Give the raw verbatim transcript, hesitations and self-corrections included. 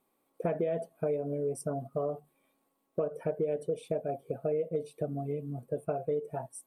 طبیعت پیام‌رسان‌ها با طبیعت شبکه‌های اجتماعی متفاوت است.